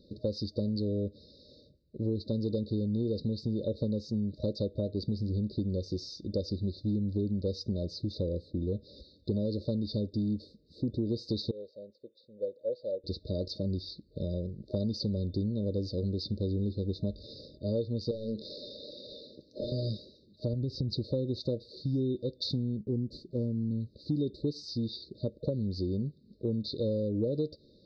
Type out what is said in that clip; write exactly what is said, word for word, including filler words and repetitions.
was ich dann so, wo ich dann so denke, ja, nee, das müssen sie, auch wenn das ein Freizeitpark ist, müssen sie hinkriegen, dass es, dass ich mich wie im Wilden Westen als Zuschauer fühle. Genauso fand ich halt die futuristische Science-Fiction-Welt außerhalb des Parks, fand ich, äh, war nicht so mein Ding, aber das ist auch ein bisschen persönlicher Geschmack. Aber ich muss sagen, äh, war ein bisschen zu vollgestopft, viel Action und ähm, viele Twists, die ich hab kommen sehen. Und äh, Reddit